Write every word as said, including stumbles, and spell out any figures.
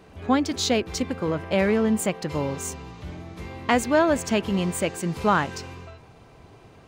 pointed shape typical of aerial insectivores, as well as taking insects in flight.